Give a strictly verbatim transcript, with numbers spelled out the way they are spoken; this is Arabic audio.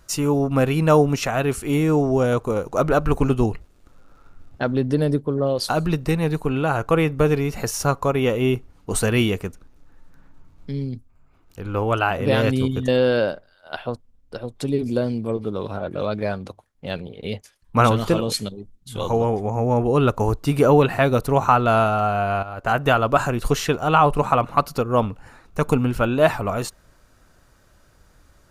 ومارينا ومش عارف ايه، وقبل قبل كل دول، قبل الدنيا دي كلها اصلا. قبل الدنيا دي كلها قرية بدر دي تحسها قرية ايه اسرية كده، امم اللي هو العائلات يعني وكده. آه، احط احط لي بلان برضو لو ه... لو اجي عندكم يعني ايه، ما انا عشان انا قلت لك، خلاص نويت ان شاء الله. هو وهو بقول لك اهو، تيجي اول حاجه تروح على، تعدي على بحري، تخش القلعه وتروح على محطه الرمل، تاكل من الفلاح. ولو عايز